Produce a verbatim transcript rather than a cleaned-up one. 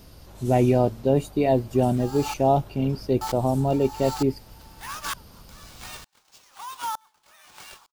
و یادداشتی از جانب شاه که این سکه‌ها مال کسی است